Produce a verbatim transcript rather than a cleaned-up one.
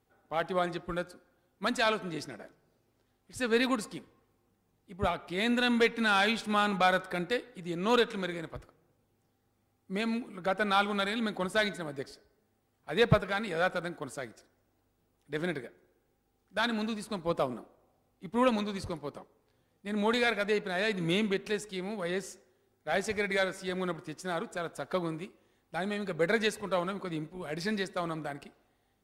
Party వాళ్ళని చెప్పుండొచ్చు, మంచి ఆలోచన చేసినాడు ఆయన. It's a very good scheme. ఇప్పుడు ఆ కేంద్రం పెట్టిన ఆయుష్మాన్ భారత్ కంటే ఇది ఎన్నో రెట్లు మెరుగైన పథకం. మేము గత నాలుగున్నరేళ్ళు మేము కొనసాగించినాం అధ్యక్ష. అదే పథకాన్ని యథాతథంగా కొనసాగించాం డెఫినెట్గా. దాన్ని ముందుకు తీసుకొని పోతా ఉన్నాం, ఇప్పుడు కూడా ముందుకు తీసుకొని పోతాం. నేను మోడీ గారికి అదే చెప్పిన, అయ్యా ఇది మేము పెట్టలే స్కీము, వైఎస్ రాజశేఖర రెడ్డి గారు సీఎం ఉన్నప్పుడు తెచ్చినారు, చాలా చక్కగా ఉంది, దాన్ని మేము ఇంకా బెటర్ చేసుకుంటా ఉన్నాం, ఇంకొద్ది ఇంప్రూవ్ అడిషన్ చేస్తూ ఉన్నాం దానికి.